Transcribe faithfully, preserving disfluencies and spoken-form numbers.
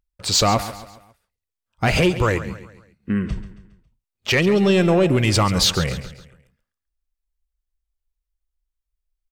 It's a soft. I hate Brayden. Mm. Genuinely annoyed when he's on the screen.